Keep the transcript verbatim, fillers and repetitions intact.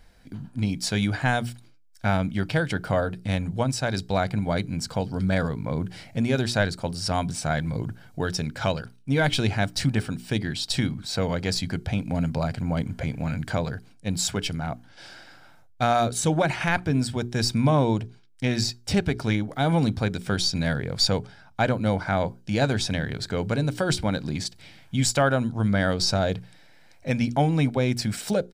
neat. So you have um, your character card, and one side is black and white, and it's called Romero mode, and the other side is called Zombicide mode, where it's in color. You actually have two different figures too, so I guess you could paint one in black and white and paint one in color and switch them out. Uh, so what happens with this mode is typically, I've only played the first scenario, so I don't know how the other scenarios go, but in the first one at least, you start on Romero's side, and the only way to flip